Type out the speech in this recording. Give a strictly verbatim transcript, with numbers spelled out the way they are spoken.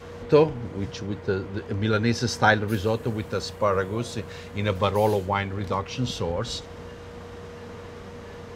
which with the, the Milanese style risotto with asparagus in a Barolo wine reduction sauce.